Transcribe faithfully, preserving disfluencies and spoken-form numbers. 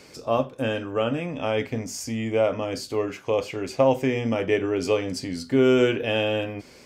Up and running, I can see that my storage cluster is healthy, my data resiliency is good, and